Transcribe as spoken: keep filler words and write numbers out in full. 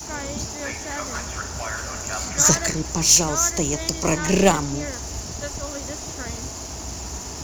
Закрой, пожалуйста, эту программу.